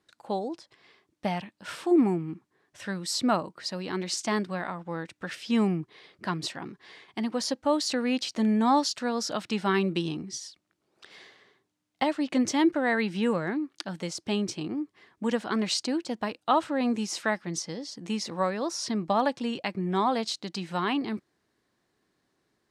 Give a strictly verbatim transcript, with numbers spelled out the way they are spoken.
called perfumum, through smoke, so we understand where our word perfume comes from. And it was supposed to reach the nostrils of divine beings. Every contemporary viewer of this painting would have understood that by offering these fragrances, these royals symbolically acknowledged the divine and